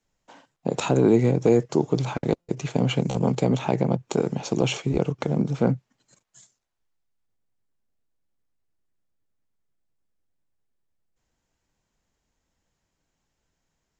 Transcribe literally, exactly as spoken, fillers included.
تحلل الإجابات وكل الحاجات دي فاهم، عشان لما تعمل حاجة ما ت- ما يحصلهاش فيلير والكلام ده فاهم.